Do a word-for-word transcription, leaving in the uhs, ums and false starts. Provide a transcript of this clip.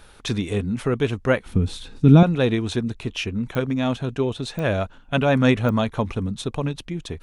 to the inn for a bit of breakfast. The landlady was in the kitchen combing out her daughter's hair, and I made her my compliments upon its beauty.